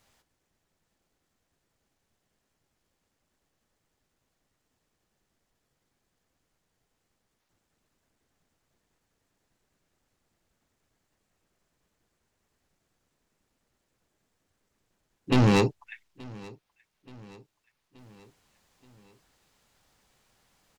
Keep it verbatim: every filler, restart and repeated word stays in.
Uhum. Uhum. Uhum. Uhum. Uhum.